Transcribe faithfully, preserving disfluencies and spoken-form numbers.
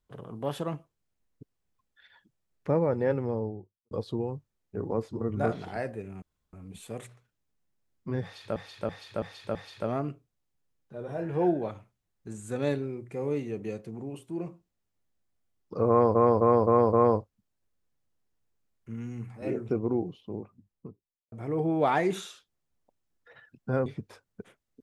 البشرة. طبعا يعني ما هو الأسوان يبقى أسمر لا لا، البشرة. عادي، ما- مش شرط. ماشي طب طب ماشي طب ماشي طب ماشي. تمام. طب هل هو الزمالكاوية بيعتبروه أسطورة؟ اه اه اه اه اه امم حلو. بيعتبروه أسطورة. طب هل هو عايش؟ فهمت.